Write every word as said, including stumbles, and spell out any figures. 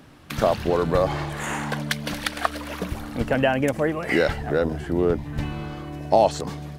Top water, bro. Can we come down and get it for you, boy? Yeah, grab him if you would. Awesome.